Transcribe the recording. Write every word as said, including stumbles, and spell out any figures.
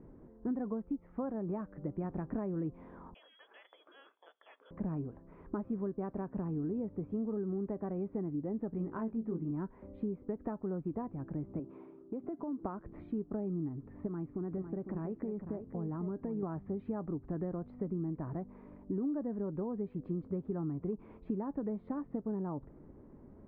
Îndrăgostiți fără leac de Piatra Craiului. Craiul. Masivul Piatra Craiului este singurul munte care iese în evidență prin altitudinea și spectaculozitatea crestei. Este compact și proeminent. Se mai spune despre Crai că este o lamă tăioasă și abruptă de roci sedimentare, lungă de vreo douăzeci și cinci de kilometri și lată de șase până la opt